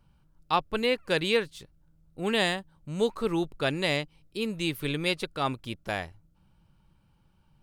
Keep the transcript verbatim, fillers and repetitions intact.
अपने करियर च, उ'नैं मुक्ख रूप कन्नै हिंदी फिल्में च कम्म कीता ऐ।